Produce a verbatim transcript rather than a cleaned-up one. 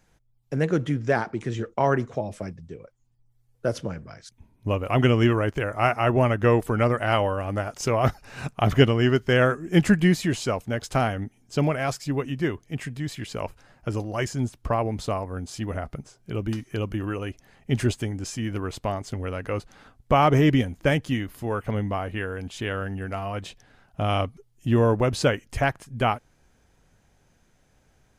and then go do that because you're already qualified to do it. That's my advice. Love it. I'm going to leave it right there. I, I want to go for another hour on that. So I, I'm going to leave it there. Introduce yourself next time someone asks you what you do. Introduce yourself as a licensed problem solver and see what happens. It'll be, it'll be really interesting to see the response and where that goes. Bob Habyan, thank you for coming by here and sharing your knowledge. Uh, your website, tact dot